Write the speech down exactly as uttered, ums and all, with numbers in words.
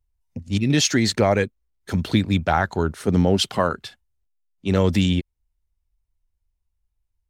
the industry's got it completely backward for the most part. You know, the